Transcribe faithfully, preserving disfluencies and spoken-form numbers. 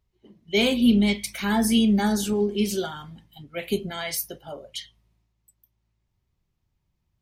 There he met Qazi Nazrul Islam and recognized the poet.